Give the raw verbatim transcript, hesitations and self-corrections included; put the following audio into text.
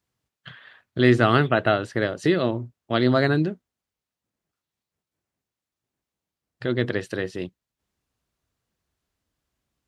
Le estamos empatados, creo, ¿sí? ¿O, o alguien va ganando? Creo que tres tres, sí.